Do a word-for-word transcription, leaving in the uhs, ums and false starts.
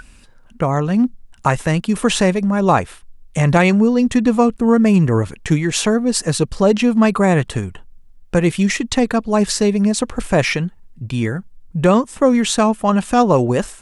Darling, I thank you for saving my life, and I am willing to devote the remainder of it to your service as a pledge of my gratitude. But if you should take up life-saving as a profession, dear, don't throw yourself on a fellow with